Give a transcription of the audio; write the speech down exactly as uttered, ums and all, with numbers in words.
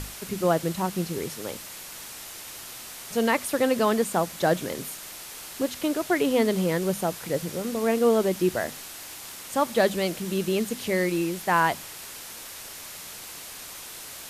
the people I've been talking to recently. So next, we're going to go into self-judgments, which can go pretty hand in hand with self-criticism, but we're going to go a little bit deeper. Self-judgment can be the insecurities that